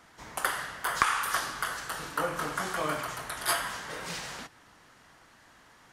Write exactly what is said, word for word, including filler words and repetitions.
Wollte zum Fußball.